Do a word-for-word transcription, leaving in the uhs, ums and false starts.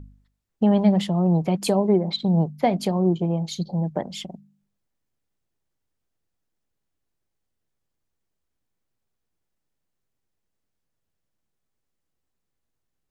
因为那个时候你在焦虑的是你在焦虑这件事情的本身。